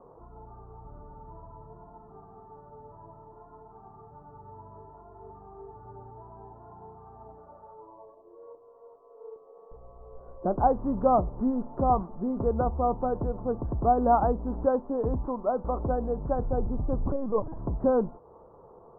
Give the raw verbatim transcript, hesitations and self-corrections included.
Dein einziger Sieg kam wie genau verfallt im Frisch, weil er ein Success ist und einfach seine Zeit vergisst. Fredo könnt